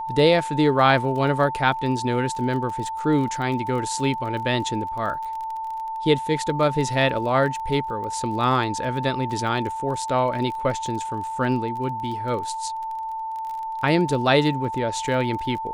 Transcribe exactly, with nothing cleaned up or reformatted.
The day after the arrival, one of our captains noticed a member of his crew trying to go to sleep on a bench in the park. He had fixed above his head a large paper with some lines evidently designed to forestall any questions from friendly would-be hosts. I am delighted with the Australian people.